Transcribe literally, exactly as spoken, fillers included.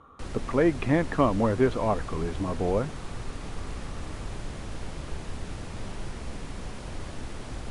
The plague can't come where this article is, my boy.